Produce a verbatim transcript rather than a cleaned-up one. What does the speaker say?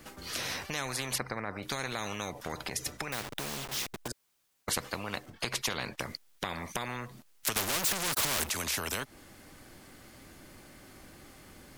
Ne auzim săptămâna viitoare la un nou podcast. Până atunci, o săptămână excelentă. Pam, pam! For the ones who work hard to ensure their